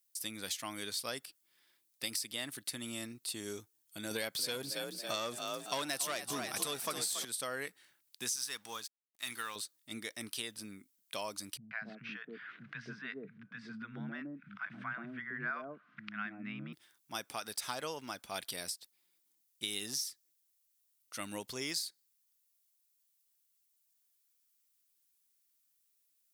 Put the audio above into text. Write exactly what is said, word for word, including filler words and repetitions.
things I strongly dislike. Thanks again for tuning in to another episode of, of oh, and that's right, boom, I totally fucking should have started it. This is it, boys and girls and and kids and dogs and cats and shit. This is it. This is the moment I finally figured it out, and I'm naming my pod. The title of my podcast is, drum roll please,